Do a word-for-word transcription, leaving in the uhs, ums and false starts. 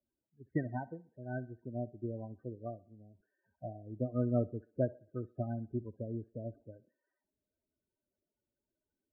it's going to happen, and I'm just going to have to be along for the ride, you know. Uh, you don't really know what to expect the first time people tell you stuff, but